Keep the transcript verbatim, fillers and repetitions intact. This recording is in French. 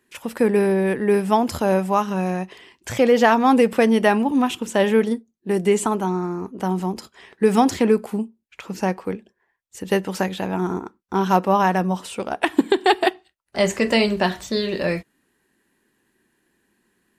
Je trouve que le, le ventre, euh, voire euh, très légèrement des poignées d'amour, moi je trouve ça joli, le dessin d'un, d'un ventre. Le ventre et le cou, je trouve ça cool. C'est peut-être pour ça que j'avais un, un rapport à la morsure. Est-ce que t'as une partie... Euh...